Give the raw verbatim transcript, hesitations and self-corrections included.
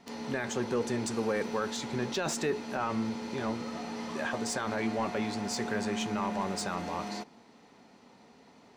naturally built into the way it works. You can adjust it, um, you know, how the sound how you want by using the synchronization knob on the sound box.